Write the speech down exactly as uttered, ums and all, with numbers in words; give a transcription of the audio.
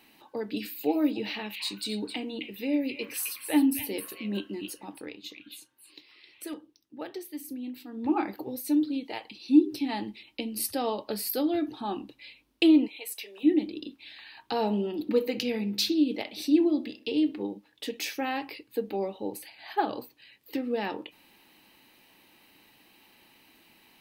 or before you have to do any very expensive maintenance operations. So what does this mean for Mark? Well, simply that he can install a solar pump in his community um, with the guarantee that he will be able to track the borehole's health throughout